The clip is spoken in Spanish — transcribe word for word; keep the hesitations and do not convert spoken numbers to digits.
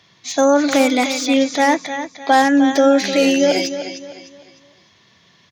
Sobre la ciudad van dos ríos.